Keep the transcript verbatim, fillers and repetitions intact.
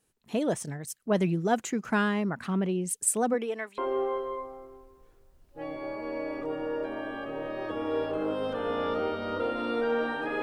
Hey, listeners, whether you love true crime or comedies, celebrity interviews...